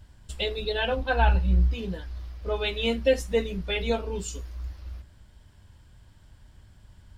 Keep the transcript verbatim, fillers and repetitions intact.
emigraron a la Argentina provenientes del Imperio ruso.